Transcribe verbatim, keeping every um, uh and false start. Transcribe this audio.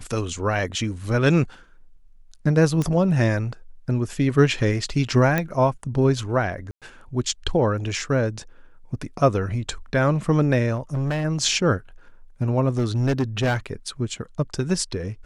off those rags, you villain!" And as with one hand, and with feverish haste, he dragged off the boy's rags, which tore into shreds, with the other he took down from a nail a man's shirt, and one of those knitted jackets which are up to this day